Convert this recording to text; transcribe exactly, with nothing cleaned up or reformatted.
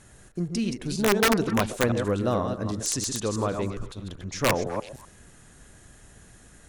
Indeed, it was no wonder that my friends were alarmed and insisted on my being put under control.